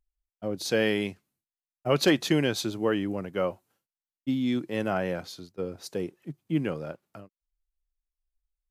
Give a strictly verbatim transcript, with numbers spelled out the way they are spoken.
I would say, I would say Tunis is where you want to go. T U N I S is the state. You know that. I don't